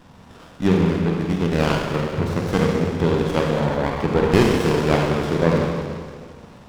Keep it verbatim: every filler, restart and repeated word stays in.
Io non dico neanche, l'impostazione appunto diciamo anche borghese, se vogliamo,